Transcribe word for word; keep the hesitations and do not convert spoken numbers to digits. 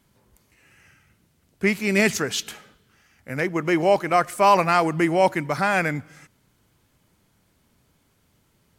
Piquing interest. And they would be walking, Doctor Fall and I would be walking behind, and